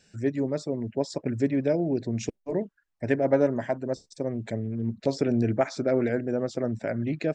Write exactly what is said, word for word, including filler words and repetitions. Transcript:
فيديو مثلا وتوثق الفيديو ده وتنشره، هتبقى بدل ما حد مثلا كان مقتصر ان البحث ده او العلم ده مثلا في امريكا،